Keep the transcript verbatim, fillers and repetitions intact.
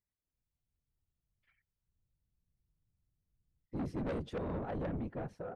Sí, sí, de hecho, allá en mi casa